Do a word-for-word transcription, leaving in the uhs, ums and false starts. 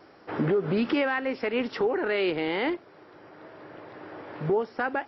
जो बीके वाले शरीर छोड़ रहे हैं वो सब